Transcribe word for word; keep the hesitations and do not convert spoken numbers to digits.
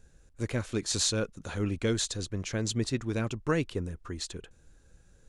The Catholics assert that the Holy Ghost has been transmitted without a break in their priesthood.